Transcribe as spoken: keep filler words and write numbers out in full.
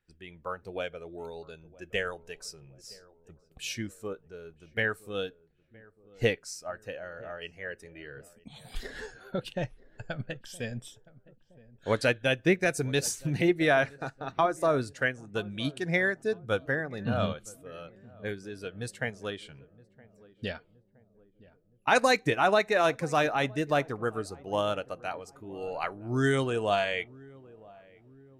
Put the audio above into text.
is being burnt away by the world, and the Daryl Dixons, the Shoefoot, the the Barefoot Hicks are ta- are, are inheriting the earth. Okay, that makes sense. Which I I think that's a miss. Maybe I I always thought it was translated the meek inherited, but apparently no. Mm-hmm. It's the it was is a mistranslation. Yeah. I liked it. I liked it because I, I did like the Rivers of Blood. I thought that was cool. I really like